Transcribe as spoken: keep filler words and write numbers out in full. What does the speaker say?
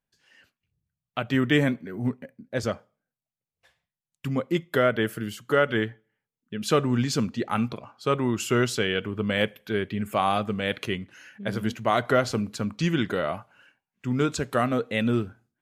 Og det er jo det, han... Altså, du må ikke gøre det, for hvis du gør det, jamen, så er du ligesom de andre. Så er du Cersei, og du er the mad, uh, din far, the Mad King. Mm. Altså, hvis du bare gør, som, som de vil gøre, du er nødt til at gøre noget andet.